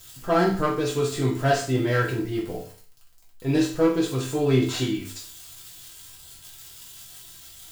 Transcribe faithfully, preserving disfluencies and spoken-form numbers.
prime purpose was to impress the American people, and this purpose was fully achieved.